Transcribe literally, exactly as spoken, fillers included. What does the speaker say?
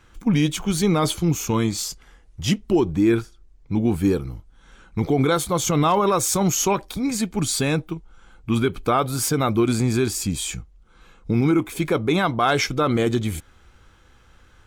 políticos e nas funções de poder no governo. No Congresso Nacional, elas são só quinze por cento dos deputados e senadores em exercício, um número que fica bem abaixo da média de